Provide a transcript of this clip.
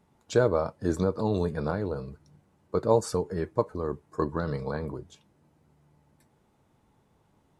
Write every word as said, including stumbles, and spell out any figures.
Java is not only an island, but also a popular programming language.